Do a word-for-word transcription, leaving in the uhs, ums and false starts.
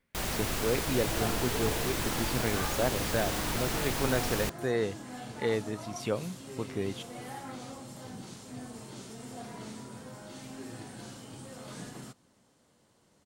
se fue y al tiempo yo, fui, yo quise regresar. O sea, no sé si fue una excelente eh, decisión, porque de hecho